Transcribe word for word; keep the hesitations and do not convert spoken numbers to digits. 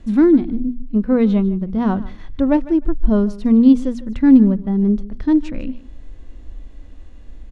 Vernon, encouraging the doubt, directly proposed her niece's returning with them into the country.